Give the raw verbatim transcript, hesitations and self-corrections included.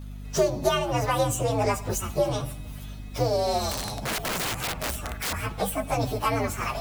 que ya nos vayan subiendo las pulsaciones, que bajar peso tonificándonos a la vez.